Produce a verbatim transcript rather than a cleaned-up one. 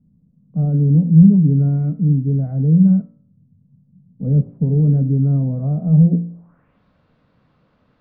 قالوا نؤمن بما أنزل علينا ويكفرون بما وراءه